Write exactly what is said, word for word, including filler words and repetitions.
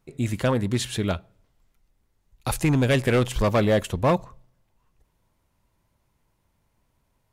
ειδικά με την πίεση ψηλά. Αυτή είναι η μεγαλύτερη ερώτηση που θα βάλει η ΑΕΚ στον ΠΑΟΚ.